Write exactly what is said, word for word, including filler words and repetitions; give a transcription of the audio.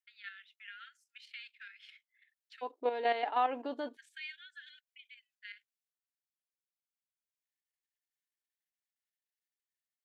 bir yer biraz, bir şey köy. Çok Çok böyle argoda d sayılmaz halk dilinde.